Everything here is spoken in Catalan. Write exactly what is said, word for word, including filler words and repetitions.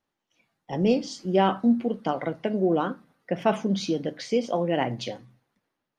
A més, hi ha un portal rectangular que fa funció d'accés al garatge.